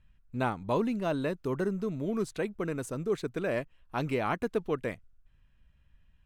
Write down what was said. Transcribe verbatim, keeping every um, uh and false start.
நான் பவுலிங் ஆல்ல தொடர்ந்து மூணு ஸ்ட்ரைக் பண்ணுன சந்தோஷத்துல அங்கே ஆட்டத்த போட்டேன்.